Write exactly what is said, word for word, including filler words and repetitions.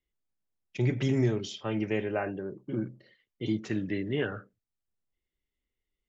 Çünkü bilmiyoruz hangi verilerle ü- eğitildiğini ya.